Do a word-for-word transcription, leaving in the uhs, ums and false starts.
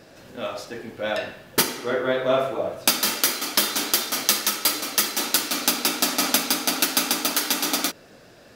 uh, sticking pad. Right, right, left, left.